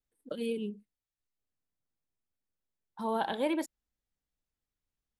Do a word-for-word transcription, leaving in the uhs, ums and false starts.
سؤال. هو غالي بس.